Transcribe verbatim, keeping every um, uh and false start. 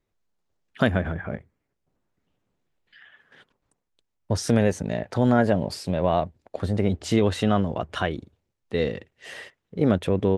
はいはいはいはい。おすすめですね。東南アジアのおすすめは、個人的に一押しなのはタイで、今ちょうど